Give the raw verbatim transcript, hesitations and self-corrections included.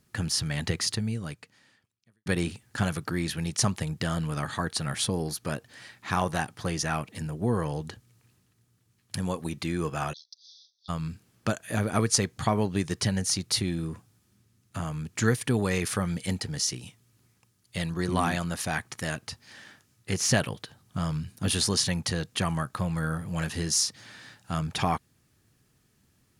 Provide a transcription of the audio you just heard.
becomes semantics to me. Like everybody kind of agrees we need something done with our hearts and our souls, but how that plays out in the world and what we do about it. Um, but I, I would say probably the tendency to um, drift away from intimacy and rely mm. on the fact that it's settled. Um, I was just listening to John Mark Comer, one of his um, talks.